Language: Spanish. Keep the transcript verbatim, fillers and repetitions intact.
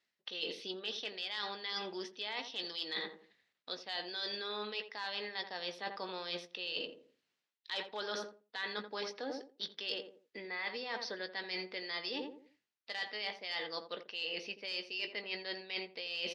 que sí me genera una angustia genuina. O sea, no, no me cabe en la cabeza cómo es que hay polos tan opuestos y que nadie, absolutamente nadie, trate de hacer algo, porque si se sigue teniendo en mente